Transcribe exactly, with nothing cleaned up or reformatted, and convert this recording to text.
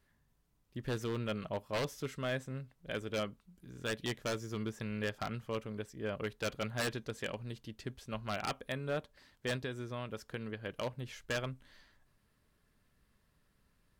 die Person dann auch rauszuschmeißen. Also da seid ihr quasi so ein bisschen in der Verantwortung, dass ihr euch daran haltet, dass ihr auch nicht die Tipps nochmal abändert während der Saison. Das können wir halt auch nicht sperren.